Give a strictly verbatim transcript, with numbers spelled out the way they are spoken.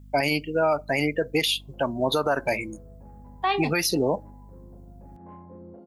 কাহিনীটা কাহিনীটা বেশ একটা মজাদার কাহিনী। কি হয়েছিল,